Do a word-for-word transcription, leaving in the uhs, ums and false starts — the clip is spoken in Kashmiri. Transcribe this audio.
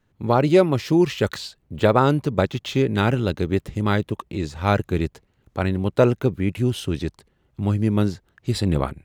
واریاہ مشہوٗر شخص، جوان تہٕ بچہٕ چھِ نعرٕ لگٲوِتھ حمایتُک اظہار کٔرِتھ پنٕنۍ مُتعلقہٕ ویڈیو سوٗزِتھ مُہِمہِ منٛز حصہٕ نِوان۔